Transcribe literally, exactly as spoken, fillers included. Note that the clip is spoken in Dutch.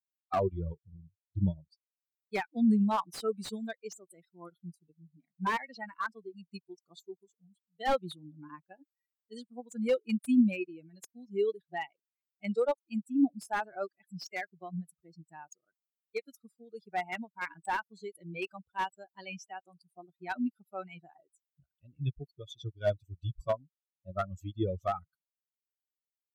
audio on demand. Ja, on demand. Zo bijzonder is dat tegenwoordig natuurlijk niet meer. Maar er zijn een aantal dingen die podcast volgens ons wel bijzonder maken. Dit is bijvoorbeeld een heel intiem medium en het voelt heel dichtbij. En door dat intieme ontstaat er ook echt een sterke band met de presentator. Je hebt het gevoel dat je bij hem of haar aan tafel zit en mee kan praten, alleen staat dan toevallig jouw microfoon even uit. Ja, en in de podcast is ook ruimte voor diepgang, en waar een video vaak